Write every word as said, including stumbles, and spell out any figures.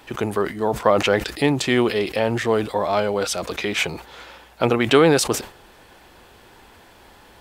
to convert your project into a Android or iOS application. I'm going to be doing this with